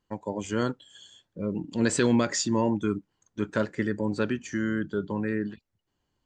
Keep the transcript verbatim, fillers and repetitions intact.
encore jeune. Euh, on essaie au maximum de, de calquer les bonnes habitudes, donner